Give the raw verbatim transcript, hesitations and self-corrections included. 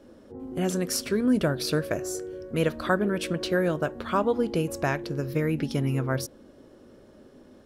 It has an extremely dark surface, made of carbon-rich material that probably dates back to the very beginning of our